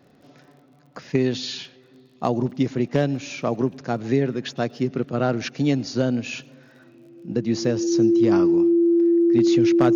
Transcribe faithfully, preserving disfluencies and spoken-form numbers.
que fez ao grupo de africanos, ao grupo de Cabo Verde, que está aqui a preparar os quinhentos anos da Diocese de Santiago. Queridos senhores padres,